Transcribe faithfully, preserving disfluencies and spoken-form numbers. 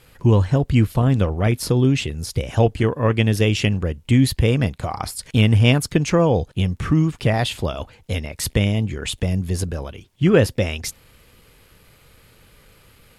who will help you find the right solutions to help your organization reduce payment costs, enhance control, improve cash flow, and expand your spend visibility. U S Banks